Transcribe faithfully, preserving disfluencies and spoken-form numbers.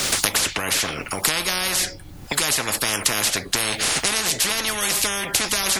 expression. Okay, guys? You guys have a fantastic day. It is January third, two thousand